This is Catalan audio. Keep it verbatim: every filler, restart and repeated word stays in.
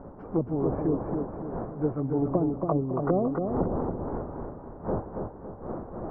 la població desenvolupant el local